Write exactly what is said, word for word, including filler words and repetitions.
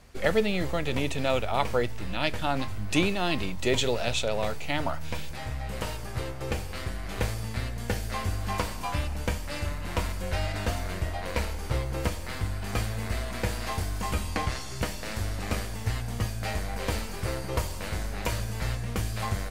Everything you're going to need to know to operate the Nikon D ninety digital S L R camera.